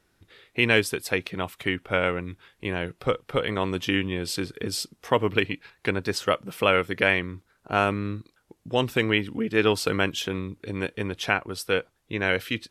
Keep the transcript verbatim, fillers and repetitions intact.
He knows that taking off Cooper and, you know, put, putting on the juniors is, is probably going to disrupt the flow of the game. Um, one thing we, we did also mention in the in the chat was that, you know, if you